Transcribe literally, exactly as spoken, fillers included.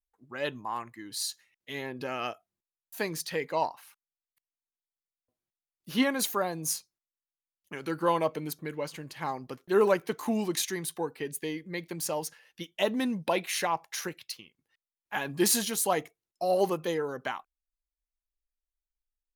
red mongoose, and uh, things take off. He and his friends, you know, they're growing up in this Midwestern town, but they're like the cool extreme sport kids. They make themselves the Edmund Bike Shop Trick Team. And this is just like all that they are about.